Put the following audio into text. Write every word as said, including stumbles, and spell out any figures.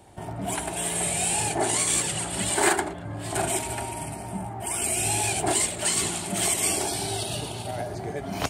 Alright, that's good.